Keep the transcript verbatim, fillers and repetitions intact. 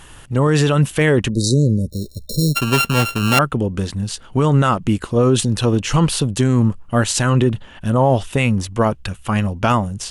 Nor is it unfair to presume that the account of this most remarkable business will not be closed until the trumps of doom are sounded and all things brought to final balance.